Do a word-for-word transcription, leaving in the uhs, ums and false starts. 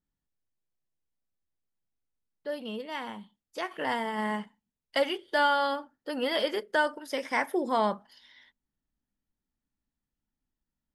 Tôi nghĩ là chắc là editor, tôi nghĩ là editor cũng sẽ khá phù hợp.